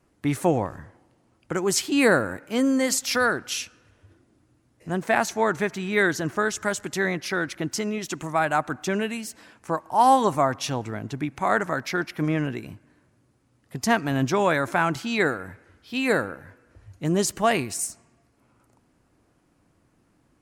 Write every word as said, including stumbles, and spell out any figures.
before. But it was here, in this church. And then fast forward fifty years, and First Presbyterian Church continues to provide opportunities for all of our children to be part of our church community. Contentment and joy are found here, here, in this place.